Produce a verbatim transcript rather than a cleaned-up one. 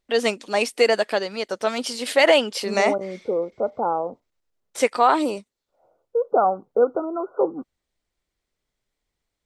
por exemplo, na esteira da academia é totalmente diferente, né? Muito, total. Você corre? Então, eu também não sou